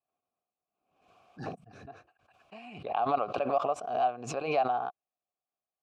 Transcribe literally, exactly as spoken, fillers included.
يا عم أنا قُلت لك بقى خلاص، أنا بالنسبة لي أنا